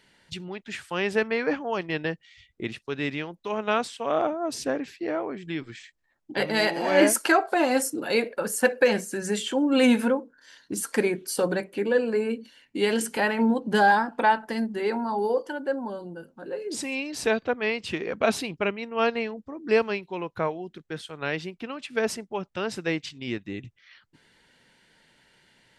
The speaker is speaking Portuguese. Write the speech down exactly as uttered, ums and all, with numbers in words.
de muitos fãs é meio errônea, né? Eles poderiam tornar só a série fiel aos livros. É, Como não é, é é. isso que eu penso. Aí você pensa, existe um livro escrito sobre aquilo ali e eles querem mudar para atender uma outra demanda. Olha isso. Sim, certamente. É, assim, para mim não há nenhum problema em colocar outro personagem que não tivesse importância da etnia dele.